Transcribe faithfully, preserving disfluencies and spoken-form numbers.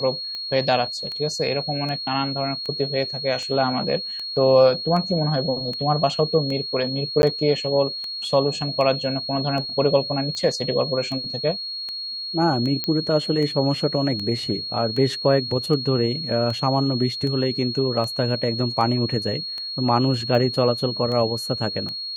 রোগ হয়ে দাঁড়াচ্ছে, ঠিক আছে। এরকম অনেক নানান ধরনের ক্ষতি হয়ে থাকে আসলে আমাদের। তো তোমার কি মনে হয় বন্ধু, তোমার বাসাও তো মিরপুরে, মিরপুরে কি এ সকল সলিউশন করার জন্য কোনো ধরনের পরিকল্পনা নিচ্ছে সিটি কর্পোরেশন থেকে? না, মিরপুরে তো আসলে এই সমস্যাটা অনেক বেশি, আর বেশ কয়েক বছর ধরেই আহ, সামান্য বৃষ্টি হলেই কিন্তু রাস্তাঘাটে একদম পানি উঠে যায়। তো মানুষ গাড়ি চলাচল করার অবস্থা থাকে না।